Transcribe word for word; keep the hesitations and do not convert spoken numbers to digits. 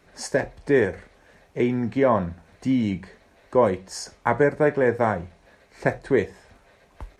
Stepdir, Eingion, Dug, Goets, Aberdaugleddau, Lletwyth.